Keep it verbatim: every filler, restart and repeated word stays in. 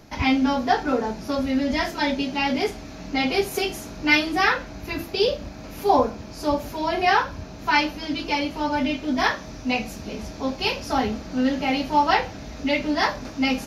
end of the product. So we will just multiply this. That is six nines are fifty-four. So four here, five will be carry forwarded to the next place. Okay, sorry, we will carry forward to the next